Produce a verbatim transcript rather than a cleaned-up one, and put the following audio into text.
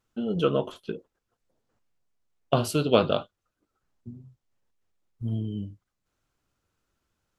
じゃなくて、あ、そういうとこなんだ。うん。